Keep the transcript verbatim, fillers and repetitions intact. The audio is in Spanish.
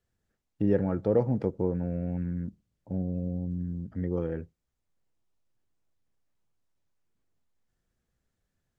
Guillermo del Toro junto con un, un amigo de él.